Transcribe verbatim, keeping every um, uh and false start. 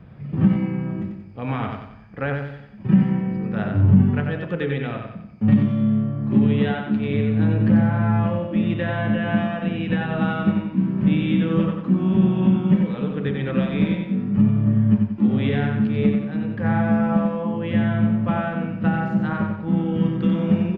Oh maaf, ref. Sebentar, refnya itu ke D minor. Ku yakin engkau bidadari dalam tidurku. Lalu ke D minor lagi. Ku yakin engkau yang pantas aku tunggu.